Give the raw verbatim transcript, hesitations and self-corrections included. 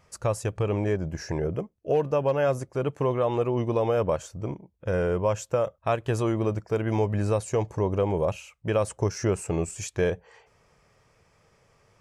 kas yaparım diye de düşünüyordum. Orada bana yazdıkları programları uygulamaya başladım. Ee, başta herkese uyguladıkları bir mobilizasyon programı var. Biraz koşuyorsunuz, işte